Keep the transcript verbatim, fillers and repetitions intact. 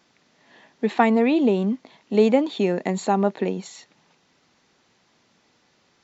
Refinery Lane Leyden Hill and Summer Place